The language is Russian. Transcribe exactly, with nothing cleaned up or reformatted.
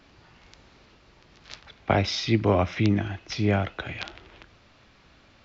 спасибо афина ты яркая